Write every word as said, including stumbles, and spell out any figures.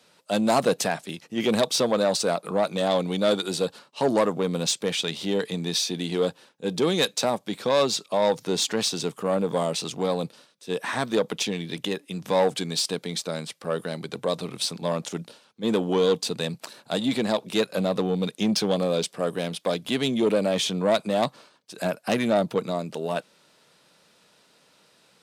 another taffy. You can help someone else out right now, and we know that there's a whole lot of women, especially here in this city, who are, are doing it tough because of the stresses of coronavirus as well, and to have the opportunity to get involved in this Stepping Stones program with the Brotherhood of Saint Lawrence would mean the world to them. Uh, you can help get another woman into one of those programs by giving your donation right now at eighty-nine point nine The Light.